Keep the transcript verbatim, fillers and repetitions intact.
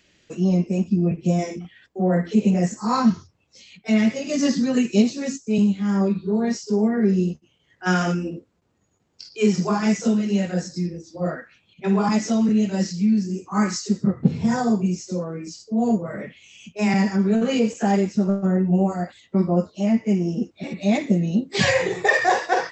Ian, thank you again for kicking us off. And I think it's just really interesting how your story um, is why so many of us do this work and why so many of us use the arts to propel these stories forward. And I'm really excited to learn more from both Anthony and Anthony